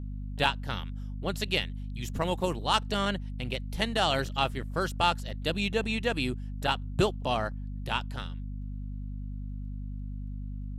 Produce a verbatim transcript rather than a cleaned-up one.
dot com. Once again, use promo code LOCKEDON and get ten dollars off your first box at w w w dot built bar dot com.